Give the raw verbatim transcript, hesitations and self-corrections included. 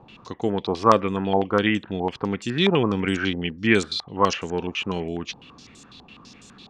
какому-то заданному алгоритму в автоматизированном режиме без вашего ручного учета,